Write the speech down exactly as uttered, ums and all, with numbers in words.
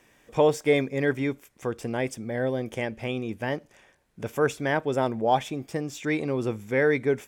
Post-game interview for tonight's Maryland campaign event. The first map was on Washington Street, and it was a very good